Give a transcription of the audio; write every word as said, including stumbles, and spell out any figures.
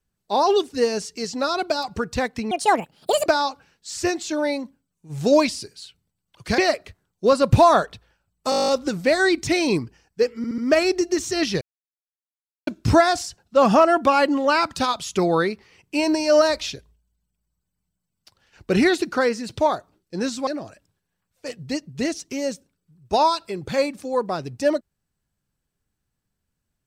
All of this is not about protecting your children. It is about censoring voices. Okay? Dick was a part of the very team that made the decision to press the Hunter Biden laptop story in the election. But here's the craziest part, and this is why I'm on it. This is bought and paid for by the Democrats.